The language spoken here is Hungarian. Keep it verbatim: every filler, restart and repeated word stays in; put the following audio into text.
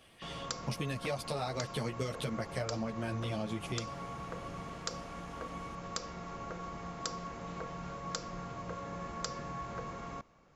Most mindenki azt találgatja, hogy börtönbe kell majd menni az ügyvéd.